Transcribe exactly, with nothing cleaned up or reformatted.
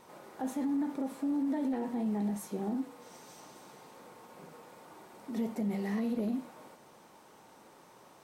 hacer una profunda y larga inhalación, retén el aire